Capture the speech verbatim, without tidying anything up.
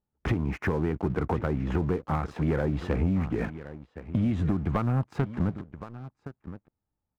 Při níž člověku drkotají zuby a svírají se hýždě. Jízdu dvanáct set metrů